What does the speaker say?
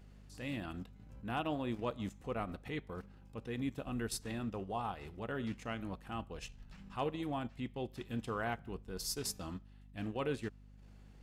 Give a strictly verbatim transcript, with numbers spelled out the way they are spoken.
understand not only what you've put on the paper, but they need to understand the why. What are you trying to accomplish? How do you want people to interact with this system? And what is your